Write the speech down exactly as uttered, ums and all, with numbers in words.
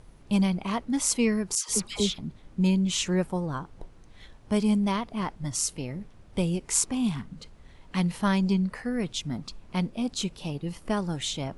In an atmosphere of suspicion, men shrivel up. But in that atmosphere, they expand and find encouragement and educative fellowship.